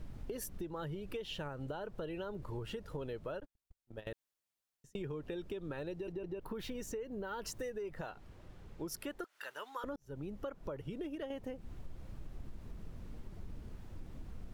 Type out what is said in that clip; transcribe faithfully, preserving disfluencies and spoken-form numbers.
इस तिमाही के शानदार परिणाम घोषित होने पर मैंने किसी होटल के मैनेजर खुशी से नाचते देखा। उसके तो कदम मानो जमीन पर पड़ ही नहीं रहे थे।